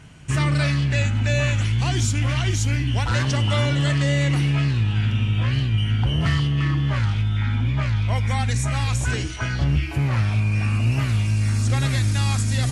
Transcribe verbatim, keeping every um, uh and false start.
So ring ding ding, I sing, I sing, what the jungle rhythm. Oh God, it's nasty. It's gonna get nastier.